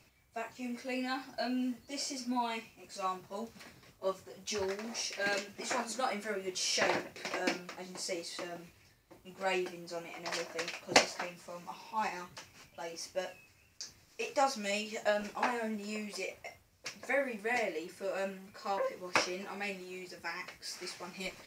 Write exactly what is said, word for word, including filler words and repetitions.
vacuum cleaner. Um, this is my example of the George. Um, this one's not in very good shape. Um, as you can see, it's um, engravings on it and everything because this came from a hire place. But it does me. Um, I only use it very rarely for um, carpet washing. I mainly use a Vax, this one here.